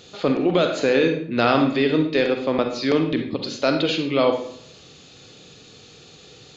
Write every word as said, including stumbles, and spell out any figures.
von Oberzell nahm während der Reformation dem protestantischen Glauben